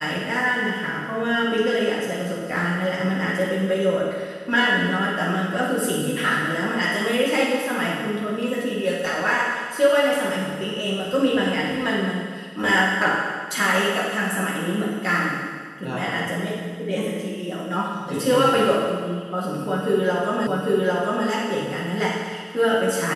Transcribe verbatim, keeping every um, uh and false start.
หลายด้านนะคะเพราะว่าบิ๊กก็เลยอยากแชร์ประสบการณ์นั่นแหละมันอาจจะเป็นประโยชน์มากหรือน้อยแต่มันก็คือสิ่งที่ผ่านมาแล้วมันอาจจะไม่ได้ใช่ยุคสมัยคุณโทนี่สักทีเดียวแต่ว่าเชื่อว่าในสมัยของบิ๊กเองมันก็มีบางอย่างที่มันมาปรับใช้กับทางสมัยนี้เหมือนกันถึงแม้อาจจะไม่เด่นสักทีเดียวเนาะแต่เชื่อว่าประโยชน์พอสมควรคือเราก็มาคือเราก็มาแลกเปลี่ยนกันนั่นแหละเพื่อไปใช้